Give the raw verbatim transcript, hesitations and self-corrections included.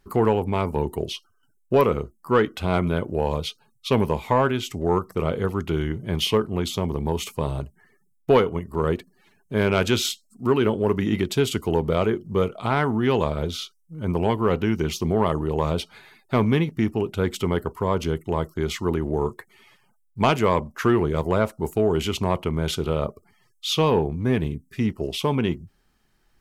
record all of my vocals. What a great time that was. Some of the hardest work that I ever do, and certainly some of the most fun. Boy, it went great. And I just really don't want to be egotistical about it, but I realize, and the longer I do this, the more I realize how many people it takes to make a project like this really work. My job, truly, I've laughed before, is just not to mess it up. So many people, so many